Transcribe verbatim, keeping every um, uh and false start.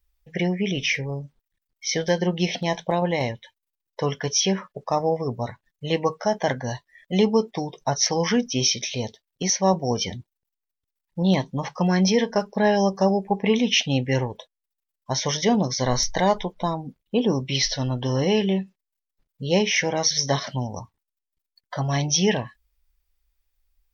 Преувеличиваю. Сюда других не отправляют, только тех, у кого выбор. Либо каторга, либо тут отслужить десять лет и свободен. Нет, но в командиры, как правило, кого поприличнее берут. Осужденных за растрату там или убийство на дуэли. Я еще раз вздохнула. Командира?